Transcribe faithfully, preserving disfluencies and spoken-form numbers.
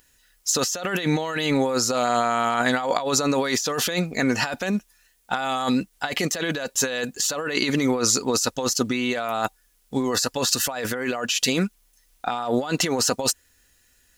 So Saturday morning was, uh, you know, I was on the way surfing and it happened. Um, I can tell you that uh, Saturday evening was, was supposed to be, uh, we were supposed to fly a very large team. Uh, one team was supposed